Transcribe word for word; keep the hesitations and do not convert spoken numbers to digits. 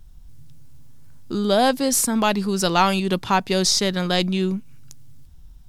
Love is somebody who's allowing you to pop your shit and letting you